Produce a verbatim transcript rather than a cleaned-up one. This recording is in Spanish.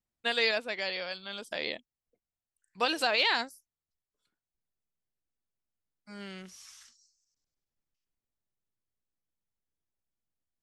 No lo iba a sacar igual, no lo sabía. ¿Vos lo sabías? Mm,